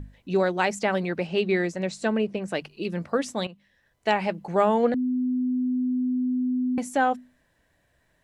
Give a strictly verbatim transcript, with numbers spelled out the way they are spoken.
your lifestyle and your behaviors. And there's so many things, like even personally, that I have grown myself